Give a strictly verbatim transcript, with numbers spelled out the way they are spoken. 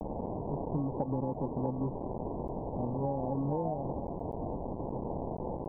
المخدرات والحاجات دي، اللي هي